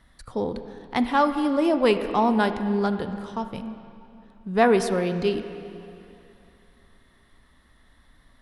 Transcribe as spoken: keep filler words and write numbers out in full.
cold, and how he lay awake all night in London coughing. Very sorry indeed.